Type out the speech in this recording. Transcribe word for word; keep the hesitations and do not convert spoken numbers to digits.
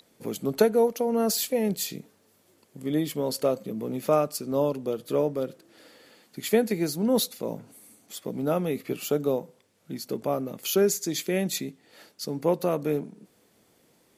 No tego uczą nas święci. Mówiliśmy ostatnio, Bonifacy, Norbert, Robert. Tych świętych jest mnóstwo. Wspominamy ich pierwszego listopada. Wszyscy święci są po to, aby